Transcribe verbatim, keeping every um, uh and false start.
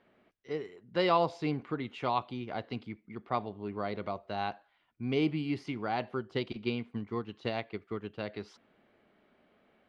It, they all seem pretty chalky. I think you, you're probably right about that. Maybe you see Radford take a game from Georgia Tech if Georgia Tech is